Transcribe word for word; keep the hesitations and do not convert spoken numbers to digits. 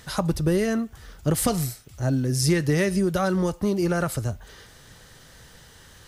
حبت بيان رفض الزيادة هذه ودعا المواطنين إلى رفضها.